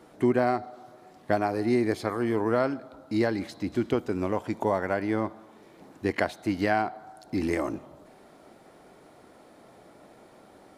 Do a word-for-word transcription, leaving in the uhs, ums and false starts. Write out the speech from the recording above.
Agricultura, Ganadería y Desarrollo Rural y al Instituto Tecnológico Agrario de Castilla y León.